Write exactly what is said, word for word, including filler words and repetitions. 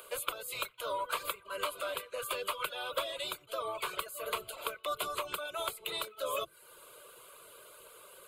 Despacito, firma las paredes de tu laberinto y hacer de tu cuerpo todo un manuscrito.